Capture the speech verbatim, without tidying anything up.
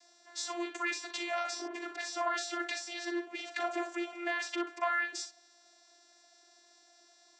So embrace the chaos, look at the bizarre circus season. We've got the ringmaster Barnes.